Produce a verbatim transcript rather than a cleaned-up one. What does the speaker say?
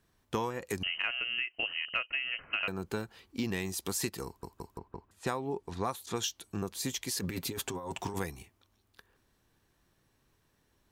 Той е едната и нейн спасител, цяло властващ над всички събития в това откровение.